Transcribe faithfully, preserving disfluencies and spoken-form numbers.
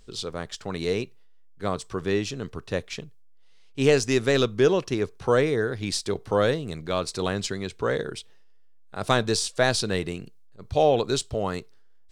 of Acts twenty-eight, God's provision and protection. He has the availability of prayer. He's still praying, and God's still answering his prayers. I find this fascinating. Paul, at this point,